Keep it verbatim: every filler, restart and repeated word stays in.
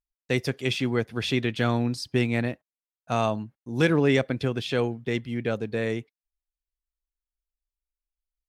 they took issue with Rashida Jones being in it. Um, literally up until the show debuted the other day.